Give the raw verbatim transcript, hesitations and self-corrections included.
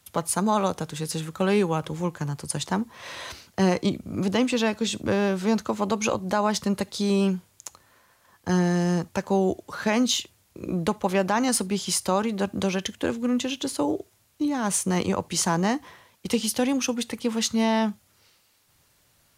wpadł samolot, a tu się coś wykoleiło, a tu wulkan, a tu coś tam. I wydaje mi się, że jakoś wyjątkowo dobrze oddałaś ten taki, taką chęć dopowiadania sobie historii do, do rzeczy, które w gruncie rzeczy są jasne i opisane. I te historie muszą być takie właśnie